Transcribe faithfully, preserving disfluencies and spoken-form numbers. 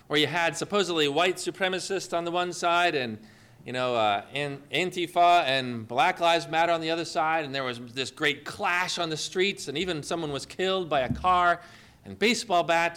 where you had supposedly white supremacists on the one side and, you know, uh, Antifa and Black Lives Matter on the other side, and there was this great clash on the streets, and even someone was killed by a car and baseball bats.